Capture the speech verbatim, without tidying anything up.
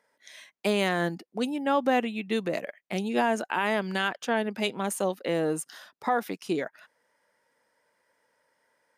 And when you know better, you do better. And you guys, I am not trying to paint myself as perfect here.